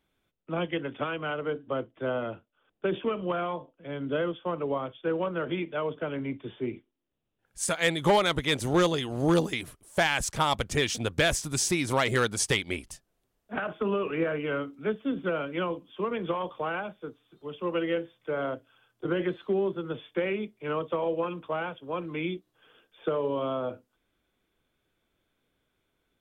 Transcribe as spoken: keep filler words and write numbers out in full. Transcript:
not getting the time out of it, but uh, they swim well, and it was fun to watch. They won their heat. That was kind of neat to see. So, and going up against really, really fast competition, the best of the season right here at the state meet. Absolutely, yeah. yeah. This is, uh, you know, swimming's all class. It's we're swimming against uh, the biggest schools in the state. You know, it's all one class, one meet. So, uh,